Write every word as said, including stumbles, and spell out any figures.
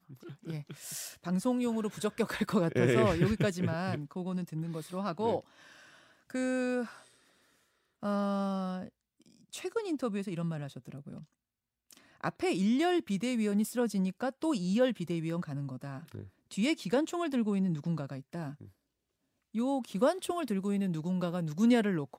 예, 방송용으로 부적격할 것 같아서 예. 여기까지만 그거는 듣는 것으로 하고 네. 그 어, 최근 인터뷰에서 이런 말을 하셨더라고요. 앞에 일열 비대위원이 쓰러지니까 또 이열 비대위원 가는 거다. 네. 뒤에 기관총을 들고 있는 누군가가 있다. 네. 요 기관총을 들고 있는 누군가가 누구냐를 놓고